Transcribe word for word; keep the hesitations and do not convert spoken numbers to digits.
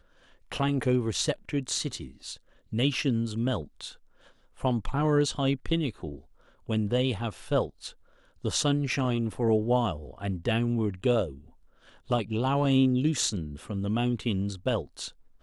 Clank over sceptred cities, nations melt from power's high pinnacle when they have felt the sunshine for a while and downward go, like Loughane loosened from the mountain's belt.